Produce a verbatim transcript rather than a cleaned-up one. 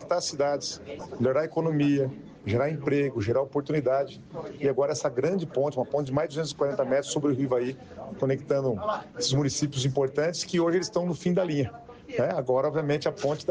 as cidades, melhorar a economia, gerar emprego, gerar oportunidade. E agora essa grande ponte, uma ponte de mais de duzentos e quarenta metros sobre o Rio Ivaí, conectando esses municípios importantes que hoje eles estão no fim da linha. É, agora, obviamente, a ponte